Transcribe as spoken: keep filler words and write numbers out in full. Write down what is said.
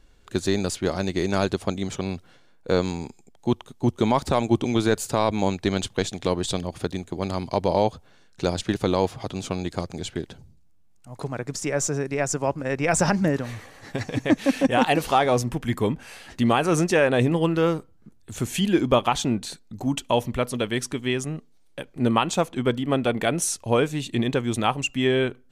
gesehen, dass wir einige Inhalte von ihm schon ähm, gut, gut gemacht haben, gut umgesetzt haben und dementsprechend, glaube ich, dann auch verdient gewonnen haben. Aber auch, klar, Spielverlauf hat uns schon in die Karten gespielt. Oh, guck mal, da gibt es die erste, die, erste Wort, die erste Handmeldung. Ja, eine Frage aus dem Publikum. Die Mainzer sind ja in der Hinrunde für viele überraschend gut auf dem Platz unterwegs gewesen. Eine Mannschaft, über die man dann ganz häufig in Interviews nach dem Spiel